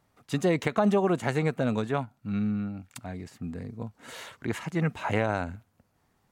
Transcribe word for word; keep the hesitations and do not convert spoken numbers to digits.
진짜 객관적으로 잘생겼다는 거죠? 음, 알겠습니다. 이거 우리가 사진을 봐야